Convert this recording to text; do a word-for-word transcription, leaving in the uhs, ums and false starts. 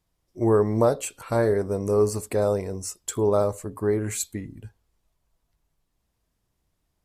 were much higher than those of galleons to allow for greater speed.